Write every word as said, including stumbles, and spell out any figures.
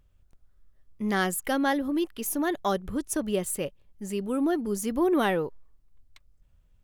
Nazca মালভূমিত কিছুমান অদ্ভুত ছবি আছে যিবোৰ মই বুজিবও নোৱাৰোঁ!